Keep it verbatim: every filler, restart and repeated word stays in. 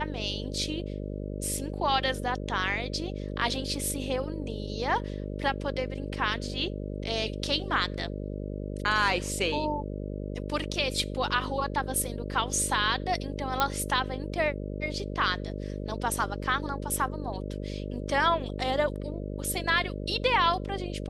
diariamente, cinco horas da tarde, a gente se reunia para poder brincar de é, queimada. Ai, sei. O... Porque, tipo, a rua estava sendo calçada, então ela estava interditada. Não passava carro, não passava moto. Então, era o, o cenário ideal pra gente